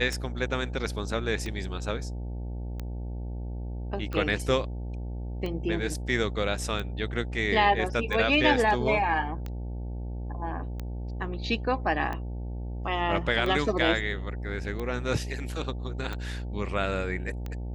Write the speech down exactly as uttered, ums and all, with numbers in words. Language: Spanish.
es completamente responsable de sí misma, ¿sabes? Y Ok, con esto te me entiendo. despido, corazón. Yo creo que Claro, esta sí, voy a ir a terapia hablarle estuvo a, a, a mi chico para, para para pegarle hablar un sobre esto. cague, porque de seguro anda haciendo una burrada, dile.